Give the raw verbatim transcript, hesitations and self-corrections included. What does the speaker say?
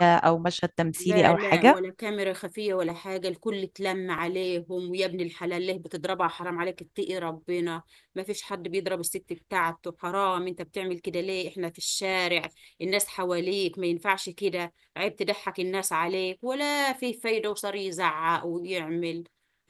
او مشهد تمثيلي لا او لا، حاجة؟ ولا كاميرا خفية ولا حاجة، الكل اتلم عليهم، ويا ابن الحلال ليه بتضربها؟ حرام عليك، اتقي ربنا. ما فيش حد بيضرب الست بتاعته، حرام، انت بتعمل كده ليه؟ احنا في الشارع، الناس حواليك، ما ينفعش كده، عيب تضحك الناس عليك، ولا في فايدة، وصار يزعق ويعمل.